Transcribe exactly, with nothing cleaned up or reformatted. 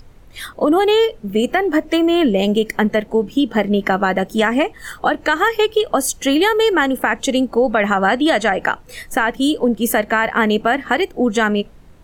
उन्होंने वेतन भत्ते में लैंगिक अंतर को भी भरने का वादा किया है और कहा है कि ऑस्ट्रेलिया में मैन्युफैक्चरिंग को बढ़ावा दिया जाएगा। साथ ही उनकी सरकार आने पर हरित ऊर्जा में